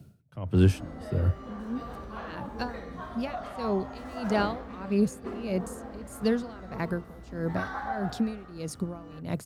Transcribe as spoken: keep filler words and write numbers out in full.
compositions there. Yeah, uh, yeah. So in Adel, obviously, it's it's there's a lot of agriculture, but our community is growing exponentially.